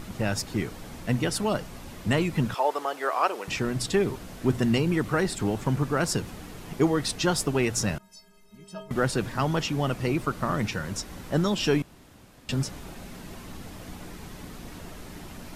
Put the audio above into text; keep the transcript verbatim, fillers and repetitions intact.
TaskQ. And guess what? Now you can call them on your auto insurance too, with the Name Your Price tool from Progressive. It works just the way it sounds. You tell Progressive how much you want to pay for car insurance, and they'll show you options